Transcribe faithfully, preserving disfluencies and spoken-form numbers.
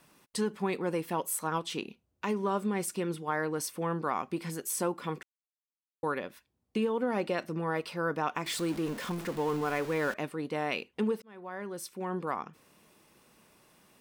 to the point where they felt slouchy. I love my Skims wireless form bra because it's so comfortable and supportive. The older I get, the more I care about actually being comfortable in what I wear every day. And with my wireless form bra,